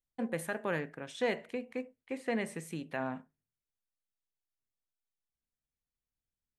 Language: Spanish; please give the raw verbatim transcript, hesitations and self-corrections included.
Empezar por el crochet. ¿Qué, qué, qué se necesita?